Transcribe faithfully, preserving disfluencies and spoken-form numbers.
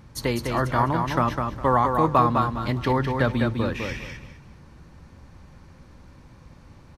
States are Donald Trump, Barack Obama, and George W. Bush.